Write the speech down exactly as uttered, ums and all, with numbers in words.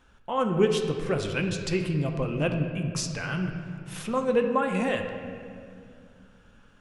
On which the President, taking up a leaden inkstand, flung it at my head.